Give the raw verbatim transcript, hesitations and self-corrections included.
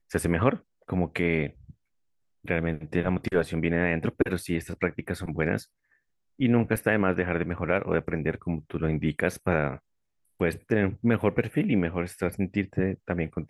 se hace mejor, como que realmente la motivación viene de adentro, pero sí, estas prácticas son buenas y nunca está de más dejar de mejorar o de aprender como tú lo indicas para, pues, tener un mejor perfil y mejor estar, sentirte también contigo.